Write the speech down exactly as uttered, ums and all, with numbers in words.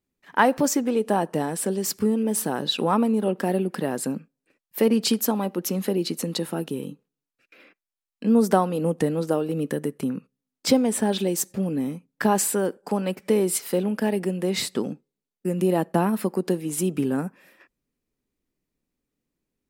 Ai posibilitatea să le spui un mesaj oamenilor care lucrează, fericiți sau mai puțin fericiți în ce fac ei. Nu-ți dau minute, nu-ți dau limită de timp. Ce mesaj le-ai spune ca să conectezi felul în care gândești tu, gândirea ta făcută vizibilă,